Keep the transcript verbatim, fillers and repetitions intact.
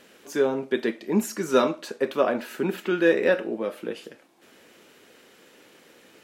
Der Ozean bedeckt insgesamt etwa ein Fünftel der Erdoberfläche.